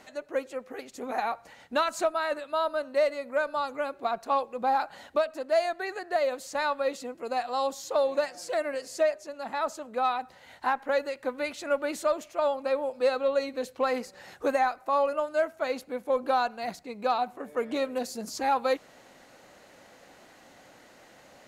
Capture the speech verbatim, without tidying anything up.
the preacher preached about. Not somebody that mama and daddy and grandma and grandpa talked about. But today will be the day of salvation for that lost soul, that sinner that sits in the house of God. I pray that conviction will be so strong they won't be able to leave this place without falling on their face before God and asking God for forgiveness and salvation.